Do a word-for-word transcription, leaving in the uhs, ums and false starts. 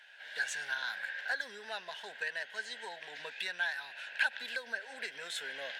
ပြန်စဉ်းစားရမယ်အဲ့လိုမျိုးမှမဟုတ်ဘဲနဲ့ဖွဲ့စည်းပုံကိုမပြင်းနိုင်အောင်ထပ်ပြီးလုပ်မဲ့ဥပဒေမျိုးဆိုရင်တော့